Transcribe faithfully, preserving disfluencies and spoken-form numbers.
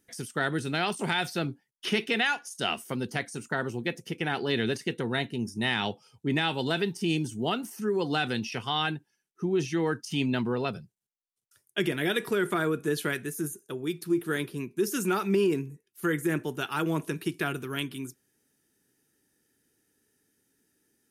subscribers. And I also have some kicking out stuff from the tech subscribers. We'll get to kicking out later. Let's get the rankings now. We now have eleven teams, one through eleven. Shahan, who is your team number eleven? Again, I got to clarify with this, right? This is a week-to-week ranking. This does not mean, for example, that I want them kicked out of the rankings.